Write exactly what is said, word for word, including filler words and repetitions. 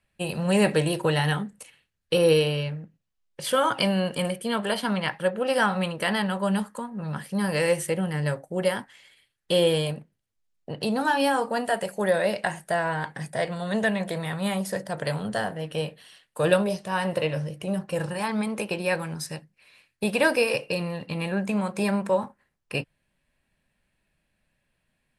Sí, muy de película, ¿no? Eh, yo en, en Destino Playa, mira, República Dominicana no conozco, me imagino que debe ser una locura. Eh, y no me había dado cuenta, te juro, eh, hasta, hasta el momento en el que mi amiga hizo esta pregunta de que Colombia estaba entre los destinos que realmente quería conocer. Y creo que en, en el último tiempo